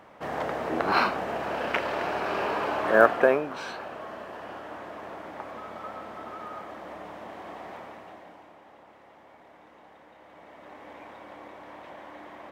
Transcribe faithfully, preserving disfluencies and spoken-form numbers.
Air things.